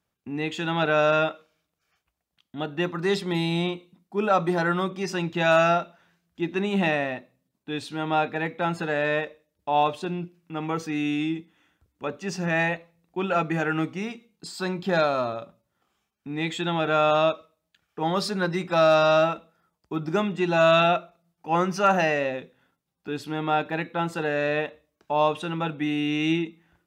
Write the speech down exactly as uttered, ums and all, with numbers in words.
Next हमारा मध्य प्रदेश में कुल अभयारण्यों की संख्या कितनी है? तो इसमें हमारा करेक्ट आंसर है ऑप्शन नंबर सी पच्चीस है कुल अभयारण्यों की संख्या। नेक्स्ट हमारा टोंस नदी का उद्गम जिला कौन सा है? तो इसमें हमारा करेक्ट आंसर है ऑप्शन नंबर बी